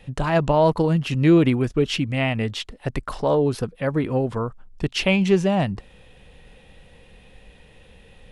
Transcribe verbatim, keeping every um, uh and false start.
and diabolical ingenuity with which he managed, at the close of every over, to change his end.